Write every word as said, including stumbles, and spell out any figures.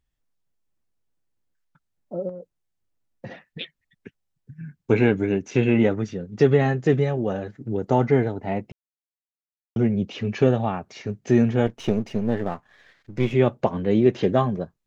呃，不是不是，其实也不行。这边这边我我到这儿后台，就是你停车的话，停自行车停停的是吧？你必须要绑着一个铁杠子，